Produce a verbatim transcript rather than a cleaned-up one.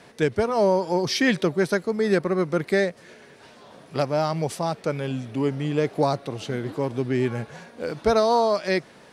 Però ho scelto questa commedia proprio perché l'avevamo fatta nel duemilaquattro, se ricordo bene, eh, però è